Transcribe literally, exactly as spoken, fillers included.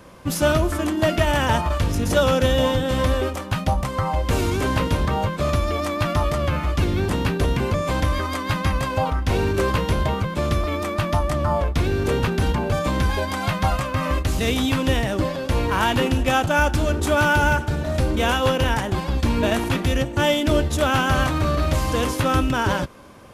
ሰው ፍለጋ ሲዞር ልዩ ነው አለንጋጣቶቿ ያወራል በፍቅር አይኖቿ ጥርሷማ